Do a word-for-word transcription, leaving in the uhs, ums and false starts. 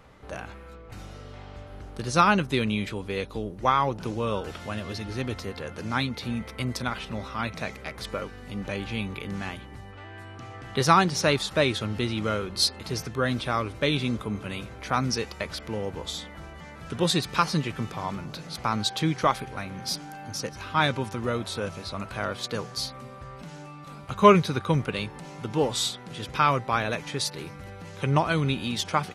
there. The design of the unusual vehicle wowed the world when it was exhibited at the nineteenth International High-Tech Expo in Beijing in May. Designed to save space on busy roads, it is the brainchild of Beijing company Transit Explore Bus. The bus's passenger compartment spans two traffic lanes and sits high above the road surface on a pair of stilts. According to the company, the bus, which is powered by electricity, can not only ease traffic